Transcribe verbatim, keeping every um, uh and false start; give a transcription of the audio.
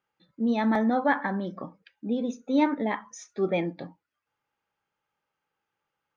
Mia malnova amiko, diris tiam la studento.